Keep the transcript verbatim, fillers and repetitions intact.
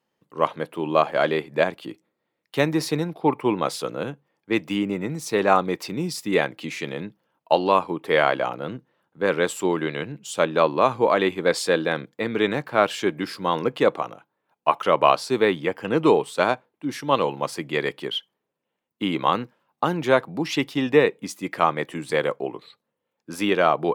rahmetullahi aleyh der ki, kendisinin kurtulmasını ve dininin selametini isteyen kişinin, Allahu Teala'nın ve Resulünün sallallahu aleyhi ve sellem emrine karşı düşmanlık yapana, akrabası ve yakını da olsa düşman olması gerekir. İman ancak bu şekilde istikamet üzere olur. Zira bu